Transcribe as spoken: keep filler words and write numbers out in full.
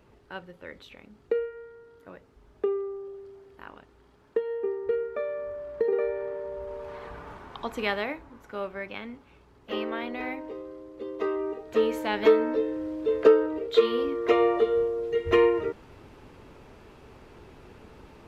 of the third string. Oh wait, that one. All together, let's go over again. A minor, D seven, G,